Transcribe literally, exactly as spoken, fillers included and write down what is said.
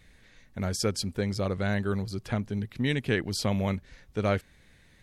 and I said some things out of anger and was attempting to communicate with someone that I